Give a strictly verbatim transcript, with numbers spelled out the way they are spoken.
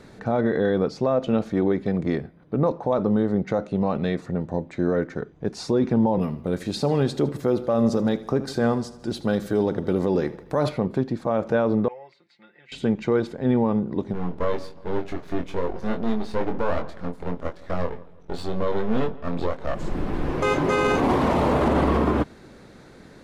cargo area that's large enough for your weekend gear, but not quite the moving truck you might need for an impromptu road trip. It's sleek and modern, but if you're someone who still prefers buttons that make click sounds, this may feel like a bit of a leap. Priced from fifty-five thousand dollars, it's an interesting choice for anyone looking to embrace the electric future without needing to say goodbye to comfort and practicality. This is Motoring Minute, I'm Zach Huff.